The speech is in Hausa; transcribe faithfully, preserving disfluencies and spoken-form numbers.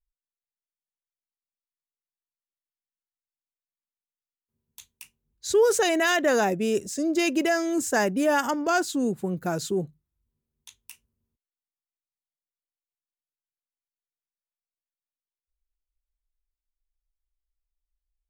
Su Husaina da Rabe sun je gidan Sadiya an ba su funkaso.